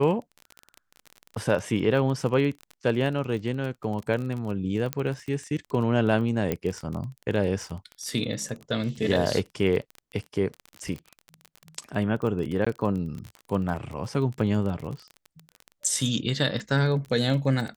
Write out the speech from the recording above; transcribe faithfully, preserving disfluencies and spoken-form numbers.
O, o sea, sí, era como un zapallo italiano relleno de como carne molida, por así decir, con una lámina de queso, ¿no? Era eso. Sí, exactamente era Ya, eso. es que, es que, sí, ahí me acordé. Y era con, con arroz, acompañado de arroz. Sí, era, estaba acompañado con, a-